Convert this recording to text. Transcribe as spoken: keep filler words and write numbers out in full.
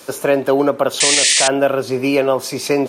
Les trenta-una persones que han de residir en els sis-cents